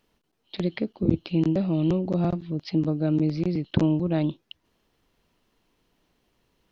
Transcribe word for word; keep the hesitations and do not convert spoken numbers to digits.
tureke kubitindaho nubwo havutse imbogamizi zitunguranye